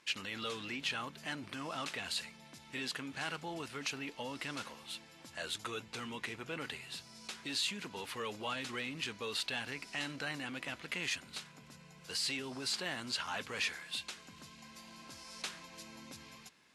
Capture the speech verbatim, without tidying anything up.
low leach out and no outgassing. It is compatible with virtually all chemicals, has good thermal capabilities, is suitable for a wide range of both static and dynamic applications. The seal withstands high pressures.